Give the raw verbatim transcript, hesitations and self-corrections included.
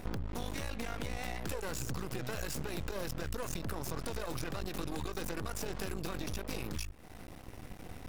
uwielbiam je. Teraz w grupie P S B i P S B Profi komfortowe ogrzewanie podłogowe Thermacell Therm dwadzieścia pięć.